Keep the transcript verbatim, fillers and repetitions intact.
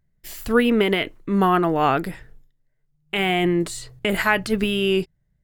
three minute monologue, and it had to be